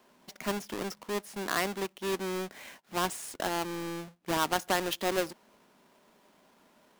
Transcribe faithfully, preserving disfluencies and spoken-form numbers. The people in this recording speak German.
Kannst du uns kurz einen Einblick geben, was, ähm, ja, was deine Stelle so